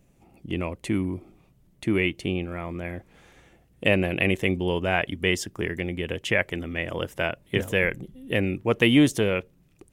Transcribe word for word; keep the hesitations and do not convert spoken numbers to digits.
you know, two, two eighteen around there. And then anything below that, you basically are going to get a check in the mail if that, if yeah. they're, and what they use to